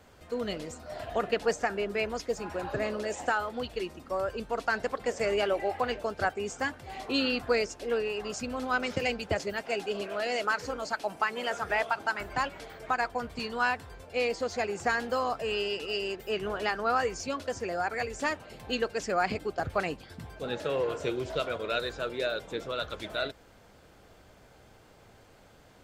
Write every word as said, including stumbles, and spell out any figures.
túneles, porque pues también vemos que se encuentra en un estado muy crítico, importante porque se dialogó con el contratista y pues lo hicimos nuevamente la invitación a que el diecinueve de marzo nos acompañe en la Asamblea Departamental para continuar eh, socializando eh, eh, el, la nueva edición que se le va a realizar y lo que se va a ejecutar con ella. Con esto se busca mejorar esa vía de acceso a la capital.